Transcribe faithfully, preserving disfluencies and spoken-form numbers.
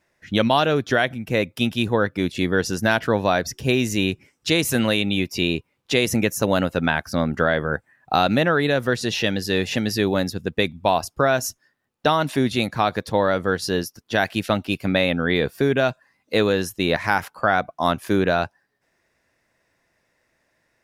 Yamato, Dragon Kid, Genki Horiguchi versus Natural Vibes, K Z, Jason Lee, and U T. Jason gets the win with a maximum driver. Uh, Minorita versus Shimizu. Shimizu wins with the big boss press. Don Fuji and Kagetora versus Jackie Funky Kamei and Ryo Fuda. It was the half crab on Fuda.